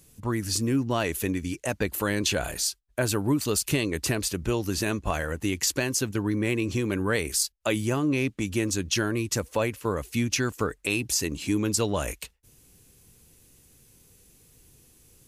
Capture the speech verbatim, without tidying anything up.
breathes new life into the epic franchise. As a ruthless king attempts to build his empire at the expense of the remaining human race, a young ape begins a journey to fight for a future for apes and humans alike.